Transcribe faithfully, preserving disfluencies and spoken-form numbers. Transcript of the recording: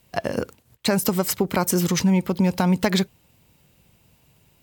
często we współpracy z różnymi podmiotami, także